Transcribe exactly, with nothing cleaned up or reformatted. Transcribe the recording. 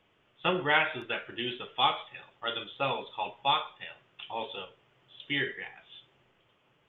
Some grasses that produce a foxtail are themselves called foxtail, also spear grass.